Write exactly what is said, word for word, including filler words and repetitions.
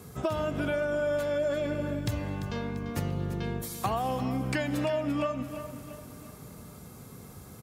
Padre, aunque no lo